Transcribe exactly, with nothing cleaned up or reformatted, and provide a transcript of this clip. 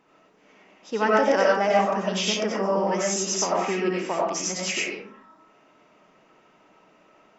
He wanted to apply for permission to go overseas for a few weeks for a business trip.